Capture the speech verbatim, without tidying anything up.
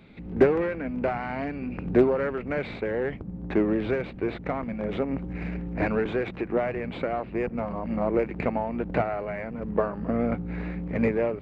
doing and dying, do whatever's necessary to resist this communism and resist it right in South Vietnam, not let it come on to Thailand or Burma, any of the other